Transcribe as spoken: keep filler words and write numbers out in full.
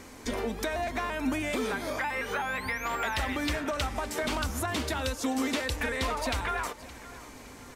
Ustedes caen bien. La calle sabe que no la están viviendo la parte más ancha de su vida estrecha.